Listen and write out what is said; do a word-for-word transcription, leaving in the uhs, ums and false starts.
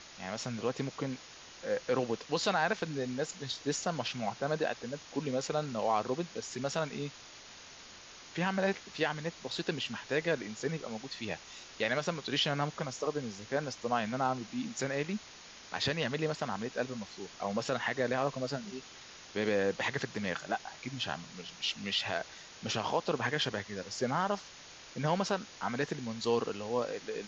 يعني مثلا دلوقتي ممكن آه، روبوت. بص انا عارف ان الناس مش لسه مش معتمده اعتماد كلي مثلا او على الروبوت، بس مثلا ايه، في عمليات في عمليات بسيطه مش محتاجه الانسان يبقى موجود فيها. يعني مثلا ما تقوليش ان انا ممكن استخدم الذكاء الاصطناعي ان انا اعمل بيه انسان آلي عشان يعمل لي مثلا عمليه قلب مفتوح، او مثلا حاجه ليها علاقه مثلا ايه ب- ب- بحاجه في الدماغ. لا اكيد مش هعمل، مش مش مش ه... مش هخاطر بحاجه شبه كده. بس انا هعرف ان هو مثلا عمليات المنظار اللي هو